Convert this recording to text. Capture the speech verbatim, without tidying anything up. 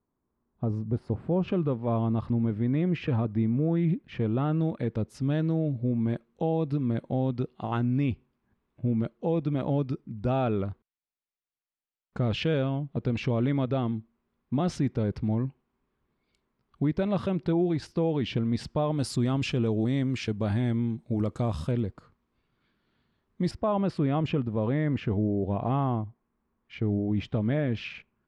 אז בסופו של דבר אנחנו מבינים שהדימוי שלנו את עצמנו הוא מאוד מאוד עני, הוא מאוד מאוד דל. כאשר אתם שואלים אדם, מה עשית אתמול? הוא ייתן לכם תיאור היסטורי של מספר מסוים של אירועים שבהם הוא לקח חלק. מספר מסוים של דברים שהוא ראה, שהוא השתמש,